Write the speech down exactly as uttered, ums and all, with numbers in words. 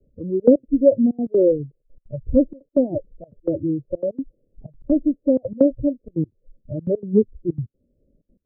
When you look to get my word, a perfect thought, that's what you say, a perfect thought, no confidence, and no victory.